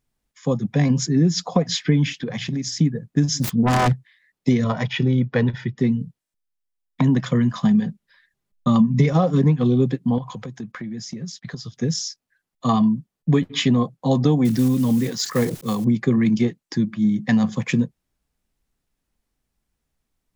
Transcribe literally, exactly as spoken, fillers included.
for the banks, it is quite strange to actually see that this is where they are actually benefiting in the current climate. Um, they are earning a little bit more compared to previous years because of this, um, which, you know, although we do normally ascribe a weaker ringgit to be an unfortunate